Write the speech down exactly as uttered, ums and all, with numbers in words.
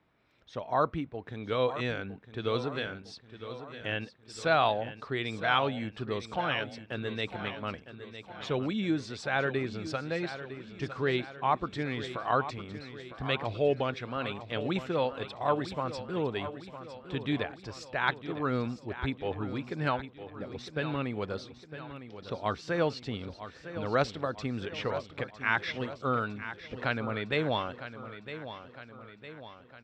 So our people can go in to those events and sell, creating value to those clients, and then they can make money. So we use the Saturdays and Sundays to create opportunities for our teams to make a whole bunch of money, and we feel it's our responsibility to do that, to stack the room with people who we can help that will spend money with us, so our sales teams and the rest of our teams that show up can actually earn the kind of money they want.